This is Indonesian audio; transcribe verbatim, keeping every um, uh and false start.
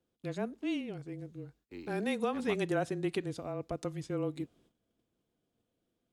Ya kan? Ih, masih ingat gue. Nah ini gue masih ngejelasin dikit nih soal patofisiologi.